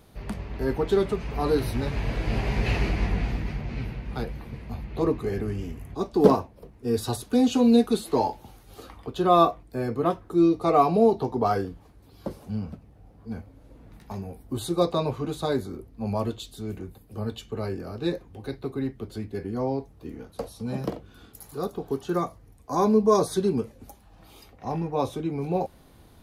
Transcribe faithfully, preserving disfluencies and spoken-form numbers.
えー、こちらちょっとあれですね、はい、トルク エルイー、 あとは、えー、サスペンションネクスト、こちら、えー、ブラックカラーも特売、うんね、あの薄型のフルサイズのマルチツール、マルチプライヤーでポケットクリップついてるよっていうやつですね。であとこちらアームバースリム、アームバースリムも